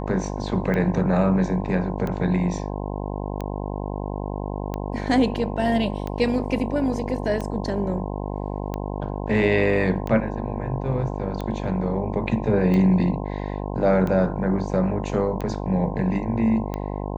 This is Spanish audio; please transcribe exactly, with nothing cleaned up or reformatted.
pues súper entonado, me sentía súper feliz. Ay, qué padre. ¿Qué, mu- qué tipo de música estás escuchando? Eh, para ese momento estaba escuchando un poquito de indie. La verdad me gusta mucho pues como el indie